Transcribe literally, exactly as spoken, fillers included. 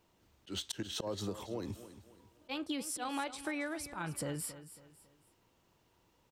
Just two sides of the coin. Thank you so much for your responses.